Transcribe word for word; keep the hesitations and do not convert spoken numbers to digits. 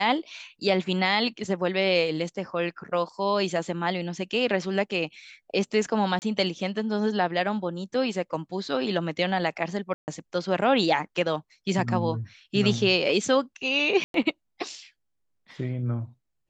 y al final que se vuelve el este Hulk rojo y se hace malo y no sé qué, y resulta que este es como más inteligente, entonces le hablaron bonito y se compuso y lo metieron a la cárcel porque aceptó su error y ya quedó y se acabó. No, Y no, dije, ¿eso qué? sí, no.